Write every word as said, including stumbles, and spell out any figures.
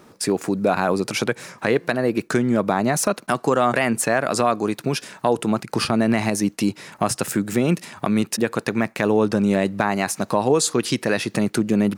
fut be a hálózatra, stb. Ha éppen eléggé könnyű a bányászat, akkor a rendszer, az algoritmus automatikusan nehezíti azt a függvényt, amit gyakorlatilag meg kell oldania egy bányásznak ahhoz, hogy hitelesíteni tudjon egy